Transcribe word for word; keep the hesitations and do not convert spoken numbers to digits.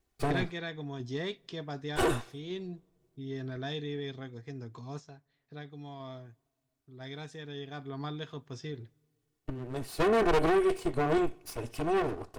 Creo que era como Jake que pateaba a Finn y en el aire iba a ir recogiendo cosas. Era como... La gracia era llegar lo más lejos posible. Me suena, pero creo que es que como... ¿Sabes qué me gusta